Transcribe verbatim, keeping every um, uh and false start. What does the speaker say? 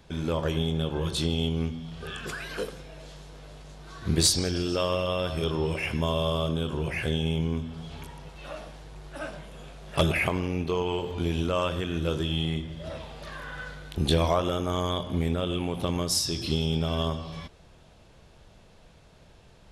اللعين الرجيم بسم الله الرحمن الرحيم الحمد لله الذي جعلنا من المتمسكين